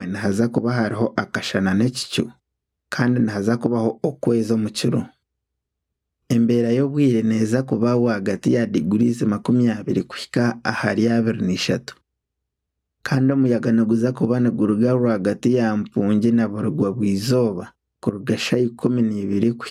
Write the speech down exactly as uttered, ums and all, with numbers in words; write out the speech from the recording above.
nihaza kuba hariho akashana n'ekicu kandi nihaza kubaho okwezi omu kiro. Embeera y'obwire neeza kuba ahagati ya degrees makumi abiri kuhika ahari abiri n'ishatu. Kandi omuyaga niguza kuba niguruga rwagati ya mpungye na burugwa bw'izooba kuruga shaha ikumi n'ibiri